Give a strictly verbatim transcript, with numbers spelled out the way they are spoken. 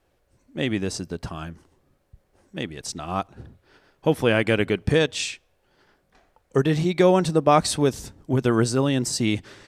maybe this is the time. Maybe it's not. Hopefully I get a good pitch. Or did he go into the box with, with a resiliency